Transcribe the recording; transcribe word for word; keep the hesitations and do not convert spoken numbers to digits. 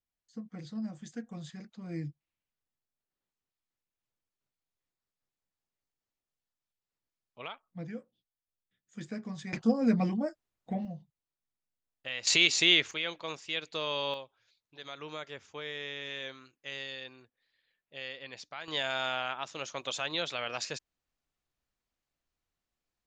Esta persona, fuiste al concierto de... Hola. Mario, ¿fuiste al concierto de Maluma? ¿Cómo? Eh, sí, sí, fui a un concierto de Maluma que fue mm, en, eh, en España hace unos cuantos años. La verdad es que